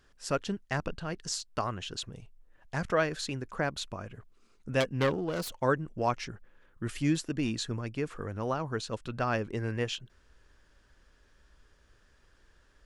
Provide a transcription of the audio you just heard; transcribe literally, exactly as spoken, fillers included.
Such an appetite astonishes me, after I have seen the crab spider, that no less ardent watcher refuse the bees whom I give her, and allow herself to die of inanition.